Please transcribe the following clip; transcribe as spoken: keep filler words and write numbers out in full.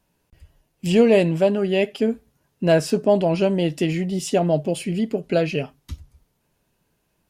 Violaine Vanoyeke n'a cependant jamais été judiciairement poursuivie pour plagiat.